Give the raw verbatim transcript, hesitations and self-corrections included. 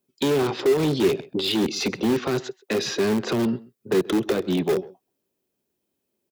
Iafoje ĝi signifas esencon de tuta vivo.